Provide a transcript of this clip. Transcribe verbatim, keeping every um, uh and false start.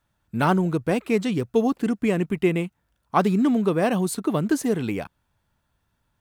நான் உங்க பேக்கேஜ எப்பவோ திருப்பி அனுப்பிட்டேனே, அது இன்னும் உங்க வேர்ஹவுஸுக்கு வந்து சேரலையா?